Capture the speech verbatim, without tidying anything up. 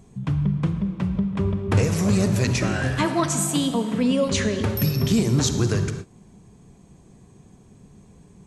Every adventure... I want to see a real tree. ...begins with a...